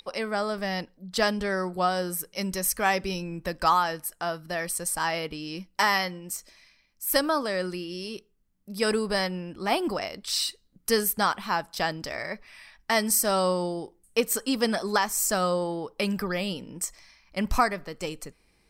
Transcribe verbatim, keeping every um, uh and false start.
irrelevant gender was in describing the gods of their society. And similarly, Yoruban language does not have gender. And so it's even less so ingrained in part of the day-to-day.